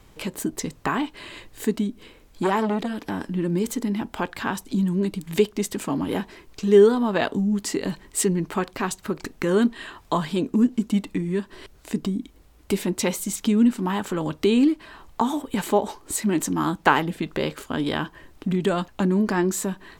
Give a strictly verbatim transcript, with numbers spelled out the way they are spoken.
kan have tid til dig, fordi jeg lytter, der lytter med til den her podcast i nogle af de vigtigste for mig. Jeg glæder mig hver uge til at sende min podcast på gaden og hænge ud i dit øre, fordi det er fantastisk givende for mig at få lov at dele, og jeg får simpelthen så meget dejlig feedback fra jer lyttere. Og nogle gange så